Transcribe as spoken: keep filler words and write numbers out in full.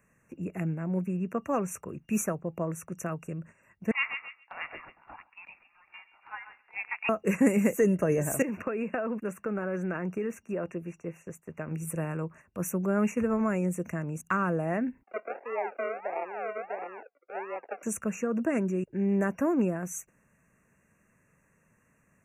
i Emma mówili po polsku i pisał po polsku całkiem. Syn pojechał. Syn pojechał, doskonale zna angielski. Oczywiście wszyscy tam w Izraelu posługują się dwoma językami, ale wszystko się odbędzie. Natomiast